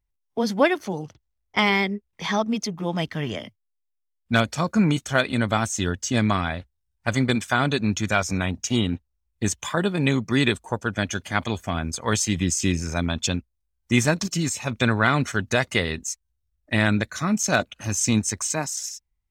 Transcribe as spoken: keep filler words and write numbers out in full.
was wonderful and helped me to grow my career. Now, Telkom Mitra Inovasi, or T M I, having been founded in two thousand nineteen, is part of a new breed of corporate venture capital funds, or C V Cs, as I mentioned. These entities have been around for decades, and the concept has seen success